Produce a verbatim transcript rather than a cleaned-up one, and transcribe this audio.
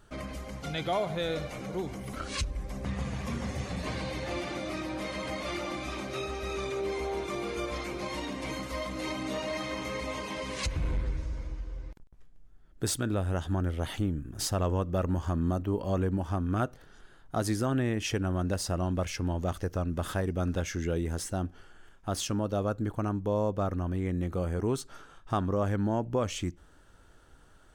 نگاه روز. بسم الله الرحمن الرحیم. صلوات بر محمد و آل محمد. عزیزان شنونده سلام بر شما، وقتتان بخیر. بنده شجاعی هستم. از شما دعوت میکنم با برنامه نگاه روز همراه ما باشید.